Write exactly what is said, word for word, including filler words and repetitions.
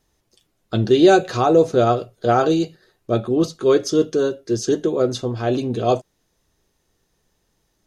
Andrea Carlo Ferrari war Großkreuzritter des Ritterordens vom Heiligen Grab.